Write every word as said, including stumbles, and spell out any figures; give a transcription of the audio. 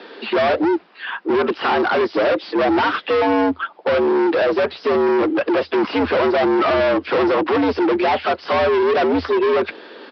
Leuten. Wir bezahlen alles selbst, Übernachtung und äh, selbst den, das Benzin für, unseren, äh, für unsere Bullis und Begleitfahrzeuge, jeder Müsli-Riegel